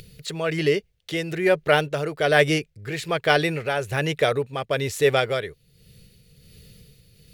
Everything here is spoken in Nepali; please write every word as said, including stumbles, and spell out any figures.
पचमढीले केन्द्रीय प्रान्तहरूका लागि ग्रीष्मकालीन राजधानीका रूपमा पनि सेवा गऱ्यो।